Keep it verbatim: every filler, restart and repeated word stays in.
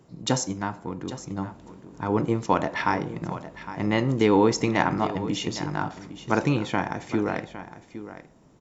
just enough will do, you know. I won't aim for that high, you know. And then they always think that I'm not ambitious enough. But the thing is right, I feel right,